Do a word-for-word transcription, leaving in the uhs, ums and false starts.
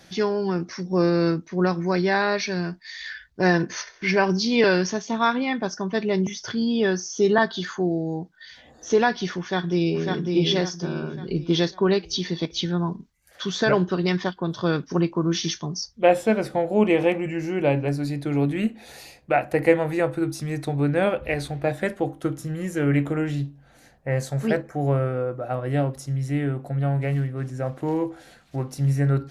avion pour euh, pour leur voyage. euh, ben, pff, je leur dis euh, ça sert à rien parce qu'en fait l'industrie euh, c'est là qu'il faut c'est là qu'il faut faire des faire des gestes euh, et des gestes collectifs effectivement. Tout seul, on peut rien faire contre pour l'écologie, je pense. Bah ça, parce qu'en gros, les règles du jeu là, de la société aujourd'hui, bah t'as quand même envie un peu d'optimiser ton bonheur, et elles sont pas faites pour que tu optimises l'écologie. Elles sont faites Oui, pour, euh, bah, on va dire, optimiser euh, combien on gagne au niveau des impôts, ou optimiser notre